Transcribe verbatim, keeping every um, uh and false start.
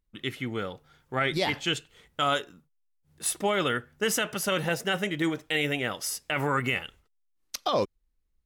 if you will, right? Yeah. It just, uh, spoiler, this episode has nothing to do with anything else ever again. Oh,